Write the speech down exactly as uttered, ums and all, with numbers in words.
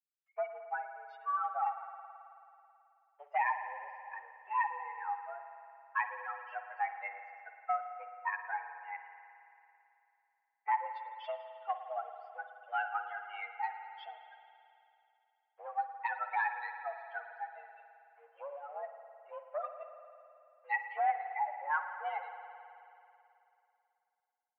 taking my child off. In fact, it was kind of bad right now, but I didn't know jeopardize it. This is the first big chapter I met. Having to choke a couple of so much blood on your hands as you choke. No one's ever gotten that close to jeopardize anything. And you know it, you'll prove it. And that's canon. That is now canon.